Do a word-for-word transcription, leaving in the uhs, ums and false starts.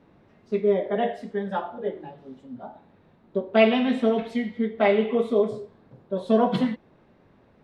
Correct sequence आपको देखना है क्वेश्चन का। तो पहले में सौरभ सीट, फिर पहले को सोर्स। तो सौरभ सीट